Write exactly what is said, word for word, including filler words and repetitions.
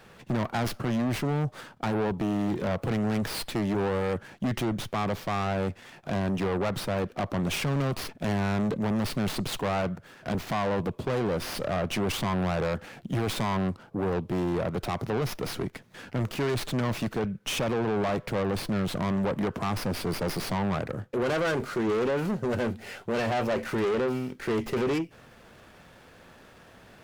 You know, as per usual, I will be uh, putting links to your YouTube, Spotify, and your website up on the show notes. And when listeners subscribe and follow the playlist, uh, Jewish Songwriter, your song will be at the top of the list this week. I'm curious to know if you could shed a little light to our listeners on what your process is as a songwriter. Whenever I'm creative, when, I'm, when I have like creative creativity,